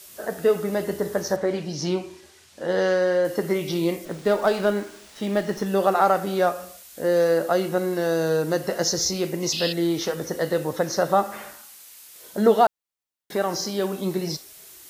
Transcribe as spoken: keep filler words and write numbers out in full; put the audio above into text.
أبدأوا بمادة الفلسفة ريفيزيو أه تدريجيا. أبدأوا أيضا في مادة اللغة العربية أه أيضا أه مادة أساسية بالنسبة لشعبة الأدب والفلسفة. اللغة الفرنسية والإنجليزية